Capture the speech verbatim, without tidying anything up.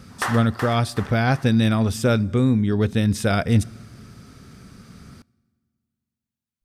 run across the path, and then all of a sudden, boom, you're within inside. In-